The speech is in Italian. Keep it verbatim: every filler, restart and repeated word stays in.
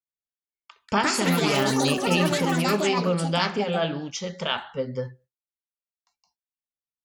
Passano gli anni e in Senior vengono dati alla luce Trapped.